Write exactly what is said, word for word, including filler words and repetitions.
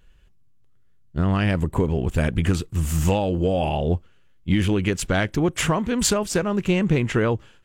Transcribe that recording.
Well, I have a quibble with that because the wall usually gets back to what Trump himself said on the campaign trail